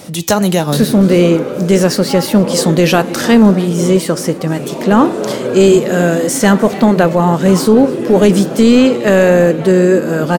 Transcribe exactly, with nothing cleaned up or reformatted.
du Tarn-et-Garonne. Ce sont des, des associations qui sont déjà très mobilisées sur ces thématiques-là et euh, c'est important d'avoir un réseau pour éviter euh, de euh,